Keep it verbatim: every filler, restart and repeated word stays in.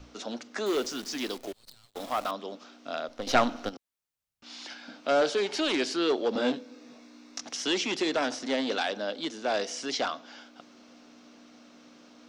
从各自自己的国家文化当中，呃，本乡本，呃，所以这也是我们持续这一段时间以来呢，一直在思想。